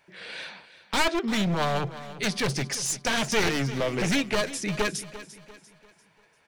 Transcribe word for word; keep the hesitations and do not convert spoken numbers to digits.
Adam, meanwhile, is just ecstatic. He's lovely. He gets, he gets